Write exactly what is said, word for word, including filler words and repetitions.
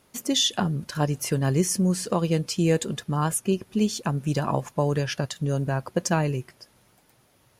Stilistisch am Traditionalismus orientiert und maßgeblich am Wiederaufbau der Stadt Nürnberg beteiligt.